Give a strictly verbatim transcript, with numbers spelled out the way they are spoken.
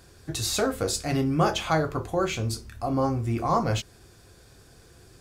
to surface and in much higher proportions among the Amish.